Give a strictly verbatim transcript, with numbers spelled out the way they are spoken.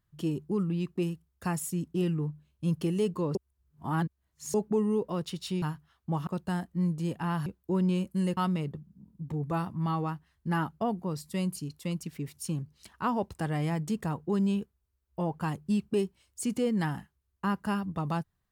nke ụlọikpe kasị elu nke Lagos okpuru ọchịchị ha mgbakọta ndị agha onye nlekọta Ahmed Buba Marwa na Ọgọst twentieth twenty fifteen, a họpụtara ya dịka onye ọka ikpe site n'aka Babatola.